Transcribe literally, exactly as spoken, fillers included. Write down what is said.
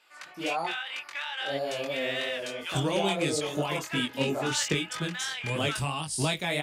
Yeah. Uh, Growing is quite the overstatement. More like, cost. Like I